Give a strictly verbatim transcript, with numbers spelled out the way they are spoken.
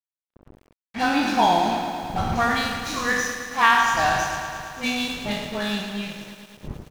Coming home, a party tourist passed us, singing and playing music.